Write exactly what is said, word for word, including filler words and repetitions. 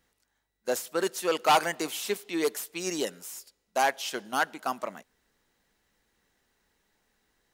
The spiritual cognitive shift you experienced, that should not be compromised.